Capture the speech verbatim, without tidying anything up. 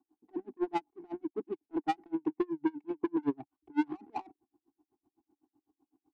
करने के बाद आपके सामने कुछ इस प्रकार का इंटरफेस देखने को मिलेगा। तो यहाँ पे आप